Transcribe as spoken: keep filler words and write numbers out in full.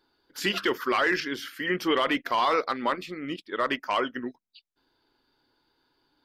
Verzicht auf Fleisch ist vielen zu radikal, an manchen nicht radikal genug.